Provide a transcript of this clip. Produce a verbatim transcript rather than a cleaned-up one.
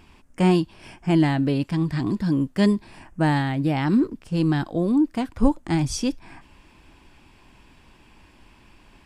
cay hay là bị căng thẳng thần kinh và giảm khi mà uống các thuốc axit.